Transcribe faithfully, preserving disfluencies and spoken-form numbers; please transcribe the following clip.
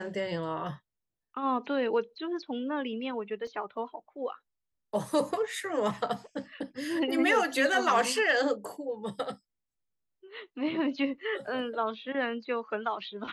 看电影了啊？哦，对，我就是从那里面，我觉得小偷好酷啊！哦，是吗？你没你有觉有得老听过没？实人很酷吗？没有，就嗯，老实人就很老实吧。